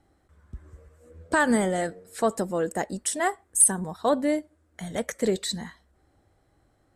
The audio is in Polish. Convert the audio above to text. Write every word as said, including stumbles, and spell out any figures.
Panele fotowoltaiczne, samochody elektryczne.